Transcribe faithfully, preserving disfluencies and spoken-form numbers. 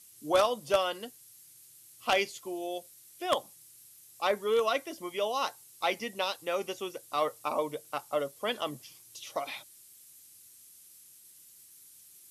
well done high school film. I really like this movie a lot. I did not know this was out out out of print. I'm trying.